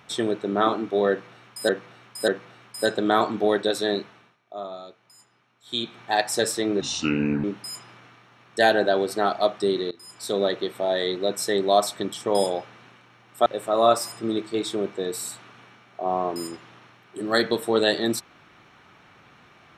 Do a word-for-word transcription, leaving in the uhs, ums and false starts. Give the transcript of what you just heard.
with the mountain board that, that, that the mountain board doesn't uh, keep accessing the same data that was not updated. So like if I, let's say, lost control, if I, if I lost communication with this, um, and right before that instance,